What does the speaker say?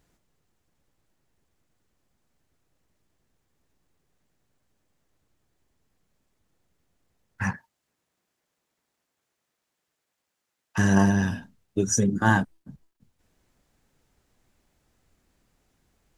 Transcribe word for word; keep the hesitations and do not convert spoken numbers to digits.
อ่าลึกซึ้งมาก